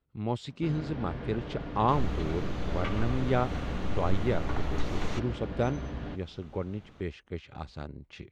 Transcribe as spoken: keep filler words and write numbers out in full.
موسیقی ہنٛز محفِل چھےٚ عام طور ورنم یا تعییہ پٮ۪ٹھٕ شروع سپدان، یوٚسہٕ گۄدٕنٕچ پیشکش آسان چھِ۔